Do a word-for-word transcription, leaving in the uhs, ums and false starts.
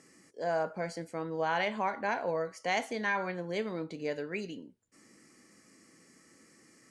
uh, person from loud at heart dot org. Stassi and I were in the living room together reading.